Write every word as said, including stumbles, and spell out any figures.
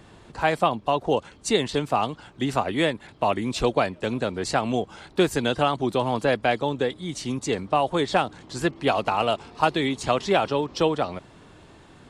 开放包括健身房、理法院、保龄球馆等等的项目。对此呢，特朗普总统在白宫的疫情简报会上，只是表达了他对于乔治亚州州长的